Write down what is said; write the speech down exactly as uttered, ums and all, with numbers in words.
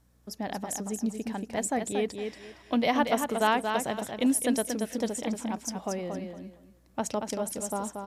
wo es mir halt einfach so signifikant besser geht. Und er hat was gesagt, was einfach instant dazu geführt hat, dass ich angefangen habe zu heulen. Was glaubt ihr, was das war?